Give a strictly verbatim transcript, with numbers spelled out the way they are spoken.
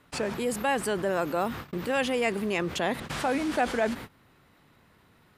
Jest bardzo drogo, drożej jak w Niemczech. Choinka prawie